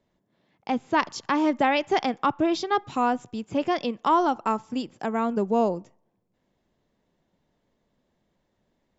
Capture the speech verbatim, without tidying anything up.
As such I have directed an operational pause be taken in all of our fleets around the world